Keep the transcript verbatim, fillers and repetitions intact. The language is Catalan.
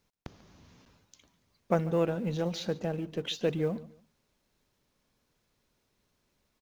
Pandora és el satèl·lit exterior?